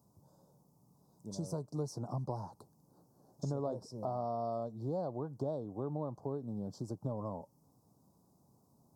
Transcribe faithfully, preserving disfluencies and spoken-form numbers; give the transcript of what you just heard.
You She's know? like, listen, I'm black. And they're like, uh, yeah, we're gay. We're more important than you. And she's like, no, no.